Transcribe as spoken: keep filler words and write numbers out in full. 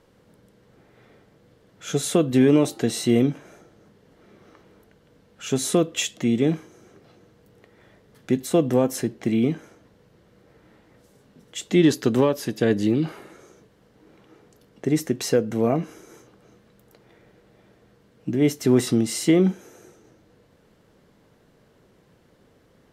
шестьсот девяносто семь, шестьсот четыре, пятьсот двадцать три, четыреста двадцать один, триста пятьдесят два, двести восемьдесят семь,